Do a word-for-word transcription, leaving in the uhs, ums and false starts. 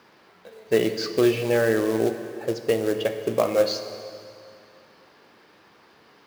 The exclusionary rule has been rejected by most.